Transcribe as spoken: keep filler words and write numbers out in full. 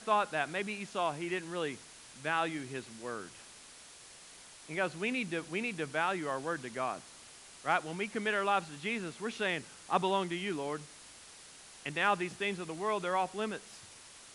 thought that. Maybe Esau, he didn't really value his word. And guys, we need to we need to value our word to God. Right? When we commit our lives to Jesus, we're saying, I belong to you, Lord. And now these things of the world, they're off limits.